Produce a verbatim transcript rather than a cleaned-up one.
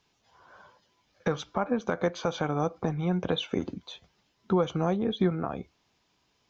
Els pares d'aquest sacerdot tenien tres fills: dues noies i un noi.